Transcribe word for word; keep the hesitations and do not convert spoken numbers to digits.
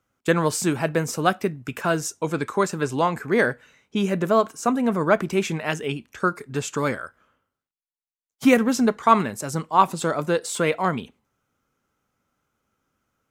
General Su had been selected because, over the course of his long career, he had developed something of a reputation as a Turk destroyer. He had risen to prominence as an officer of the Sui army.